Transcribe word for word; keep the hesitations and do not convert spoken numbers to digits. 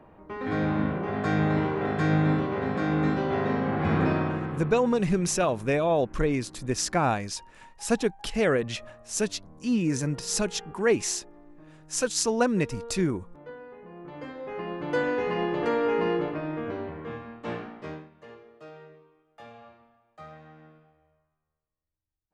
The bellman himself they all praised to the skies. Such a carriage, such ease and such grace. Such solemnity, too.